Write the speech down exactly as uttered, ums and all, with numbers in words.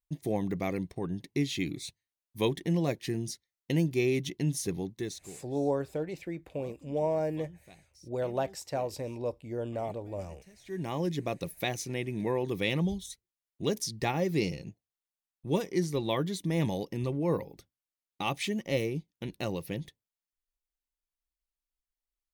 informed about important issues, vote in elections, and engage in civil discourse. Floor thirty-three point one, where Lex tells him, look, you're not alone. Test your knowledge about the fascinating world of animals? Let's dive in. What is the largest mammal in the world? Option A, an elephant.